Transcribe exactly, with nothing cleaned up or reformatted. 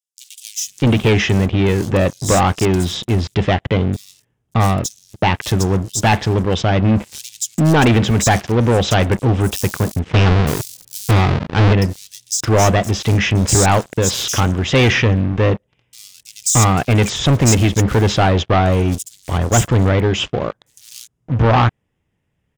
indication that he is, that Brock is is defecting uh, back to the back to the liberal side, and not even so much back to the liberal side, but over to the Clinton family. Uh, I'm going to draw that distinction throughout this conversation, that, uh, and it's something that he's been criticized by by left-wing writers for. Brock